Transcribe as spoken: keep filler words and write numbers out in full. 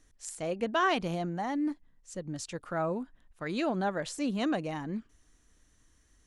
"Say good-bye to him, then," said Mister Crow, "for you'll never see him again."